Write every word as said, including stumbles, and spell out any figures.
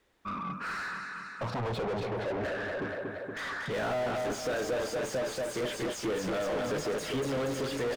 Ach, da muss ich aber nicht gefallen. Ja, das ist, also, das ist, das ist sehr speziell. Ob das jetzt vierundneunzig wäre